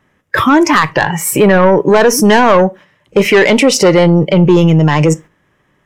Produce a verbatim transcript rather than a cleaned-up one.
contact us. You know, let us know if you're interested in, in being in the magazine.